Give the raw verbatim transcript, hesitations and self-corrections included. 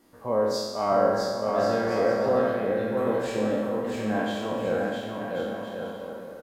Ports are Missouri Airport and Goshen International Airport.